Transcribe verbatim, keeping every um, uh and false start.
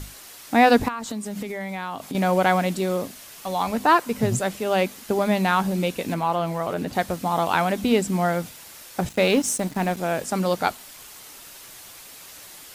my other passions and figuring out, you know, what I want to do along with that, because I feel like the women now who make it in the modeling world and the type of model I want to be is more of a face and kind of a someone to look up